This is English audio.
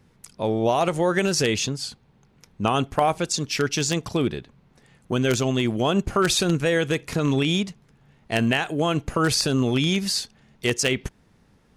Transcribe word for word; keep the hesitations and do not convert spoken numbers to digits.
A lot of organizations, nonprofits and churches included, when there's only one person there that can lead and that one person leaves, it's a